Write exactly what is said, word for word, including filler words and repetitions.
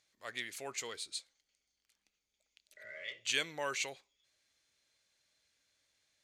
I'll give you four choices. Alright. Jim Marshall,